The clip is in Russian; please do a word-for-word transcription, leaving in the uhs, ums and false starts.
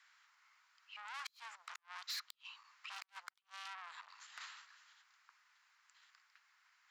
Иосиф Бродский, пилигримы.